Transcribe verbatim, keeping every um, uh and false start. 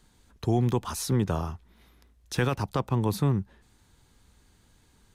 도움도 받습니다. 제가 답답한 것은